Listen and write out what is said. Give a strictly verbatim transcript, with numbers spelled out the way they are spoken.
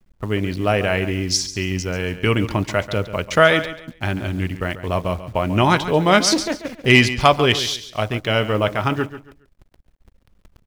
probably in his late eighties. He's a building contractor by trade and a Nudie Brandt lover by night almost. He's published, I think, over like one hundred